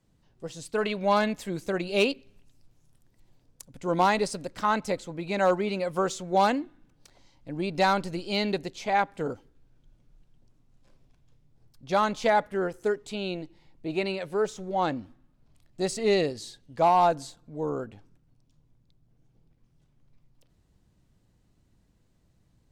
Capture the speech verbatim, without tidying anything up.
Verses thirty-one through thirty-eight. But to remind us of the context, we'll begin our reading at verse one and read down to the end of the chapter. John chapter thirteen, beginning at verse one. This is God's word.